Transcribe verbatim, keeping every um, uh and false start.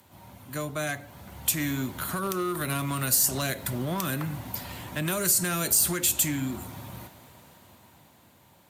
Go back to curve and I'm going to select one, and notice now it's switched to